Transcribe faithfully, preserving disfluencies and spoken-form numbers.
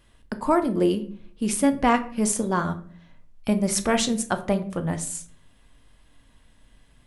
Accordingly, he sent back his salam and expressions of thankfulness.